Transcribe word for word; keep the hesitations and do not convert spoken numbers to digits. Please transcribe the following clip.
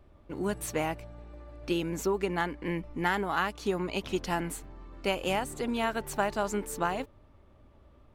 Uhrzwerg, dem sogenannten Nanoacium equitans, der erst im Jahre zweitausendzwei